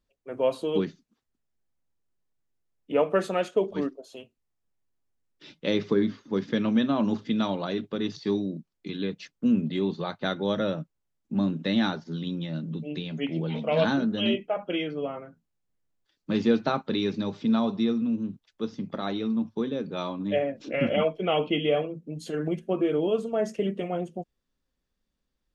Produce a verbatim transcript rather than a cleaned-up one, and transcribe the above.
O negócio... Foi. E é um personagem que eu curto, foi. assim. É, e foi, foi fenomenal. No final lá, ele pareceu... Ele é tipo um deus lá, que agora mantém as linhas do Sim, tempo alinhadas, né? Ele tá preso lá, né? Mas ele tá preso, né? O final dele, não, tipo assim, pra ele não foi legal, né? É, é, é um final que ele é um, um ser muito poderoso, mas que ele tem uma responsabilidade